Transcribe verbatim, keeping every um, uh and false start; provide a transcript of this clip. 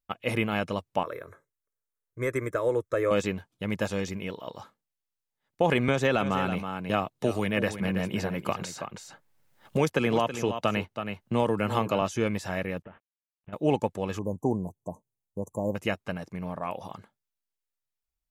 ehdin ajatella paljon. Mietin, mitä olutta joisin ja mitä söisin illalla. Pohdin myös elämääni, myös elämääni ja puhuin edesmenneen isäni kanssa. kanssa. Muistelin lapsuuttani, lapsuuttani nuoruuden hankalaa syömishäiriötä ja ulkopuolisuuden tunnetta, jotka eivät jättäneet minua rauhaan.